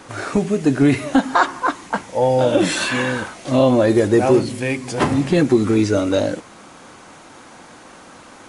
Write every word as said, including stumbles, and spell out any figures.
Who put the grease? Oh shit! Oh my god, they that put. Was Victor. You can't put grease on that.